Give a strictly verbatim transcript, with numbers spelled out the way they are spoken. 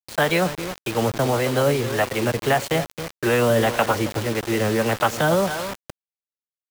y como estamos viendo hoy en la primera clase, luego de la capacitación que tuvieron el viernes pasado,